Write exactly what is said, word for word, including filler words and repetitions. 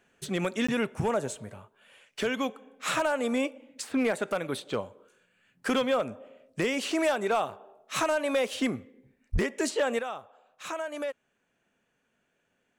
예수님은 인류를 구원하셨습니다. 결국 하나님이 승리하셨다는 것이죠. 그러면 내 힘이 아니라 하나님의 힘, 내 뜻이 아니라 하나님의